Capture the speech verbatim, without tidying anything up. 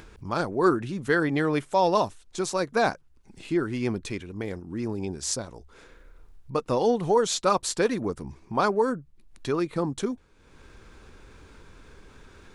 My word, he'd very nearly fall off, just like that. Here he imitated a man reeling in his saddle. But the old horse stopped steady with him, my word, till he come to.